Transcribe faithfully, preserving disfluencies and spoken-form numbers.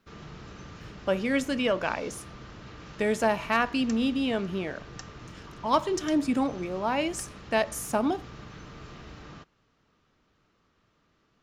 But here's the deal, guys. There's a happy medium here. Oftentimes you don't realize that some of